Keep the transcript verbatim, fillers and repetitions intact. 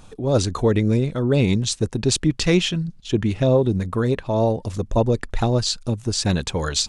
It was accordingly arranged that the disputation should be held in the great hall of the public palace of the senators.